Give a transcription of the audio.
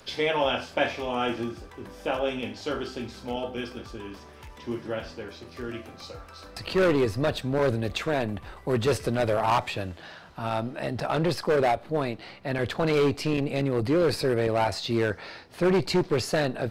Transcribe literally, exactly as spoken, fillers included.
channel that specializes in selling and servicing small businesses to address their security concerns. Security is much more than a trend or just another option. Um, and to underscore that point, in our twenty eighteen annual dealer survey last year, thirty-two percent of